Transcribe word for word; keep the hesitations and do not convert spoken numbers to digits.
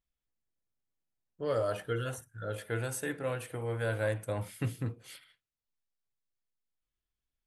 Pô, eu acho que eu já, eu acho que eu já sei pra onde que eu vou viajar então.